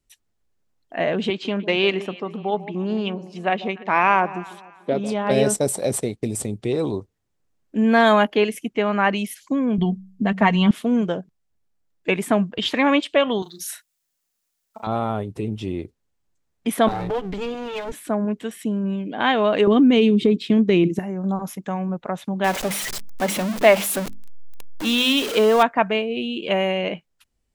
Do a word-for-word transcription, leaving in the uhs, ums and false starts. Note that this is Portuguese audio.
É, o jeitinho deles, são todos bobinhos, desajeitados. Gatos E aí eu. peças, essa aí, aquele sem pelo? Não, aqueles que têm o nariz fundo, da carinha funda, eles são extremamente peludos. Ah, entendi. E são Ai, bobinhos, são muito assim. Ah, eu, eu amei o jeitinho deles. Aí eu, nossa, então o meu próximo gato vai ser vai ser um persa. E eu acabei, é,